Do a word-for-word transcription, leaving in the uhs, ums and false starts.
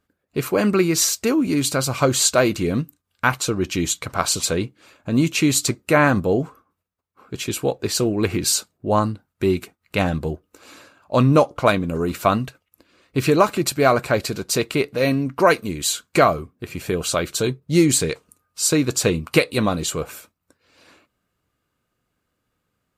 If Wembley is still used as a host stadium at a reduced capacity, and you choose to gamble, which is what this all is, one big gamble, on not claiming a refund, if you're lucky to be allocated a ticket, then great news. Go, if you feel safe to. Use it. See the team. Get your money's worth.